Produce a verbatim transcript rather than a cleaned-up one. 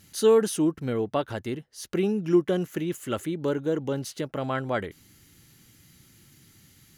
चड सूट मेळोवपा खातीर spring gluten free fluffy burger बन्सचें प्रमाण वाडय.